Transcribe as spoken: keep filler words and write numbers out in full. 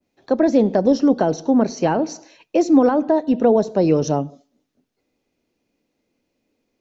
que presenta dos locals comercials, és molt alta i prou espaiosa.